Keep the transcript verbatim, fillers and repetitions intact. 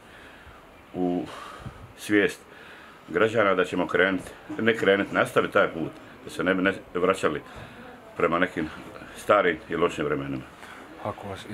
u svijest građana da ćemo krenuti, ne krenuti, nastaviti taj put, da se ne bi vraćali prema nekim starim i lošim vremenima. Ako vas